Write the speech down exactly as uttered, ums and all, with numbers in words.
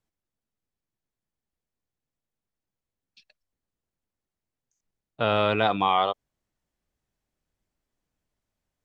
آه لا ما اعرف.